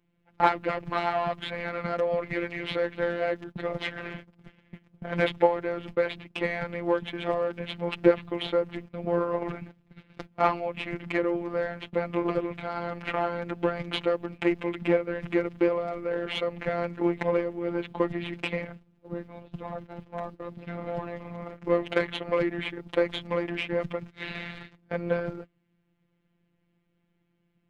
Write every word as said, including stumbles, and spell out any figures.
I've got my oxen and I don't want to get a new Secretary of Agriculture. And this boy does the best he can. He works as hard and it's the most difficult subject in the world. And I want you to get over there and spend a little time trying to bring stubborn people together and get a bill out of there of some kind we can live with as quick as you can. We're going to start that markup in the morning. We'll take some leadership, take some leadership, and, and uh,